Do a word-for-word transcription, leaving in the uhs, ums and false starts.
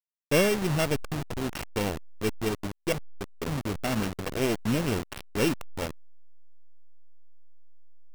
There you have a beautiful stone, which was just the family of old minerals.